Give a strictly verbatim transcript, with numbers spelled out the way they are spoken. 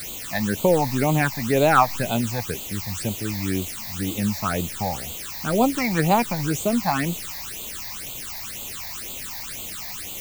And you're told you don't have to get out to unzip it. You can simply use the inside pull. Now, one thing that happens is sometimes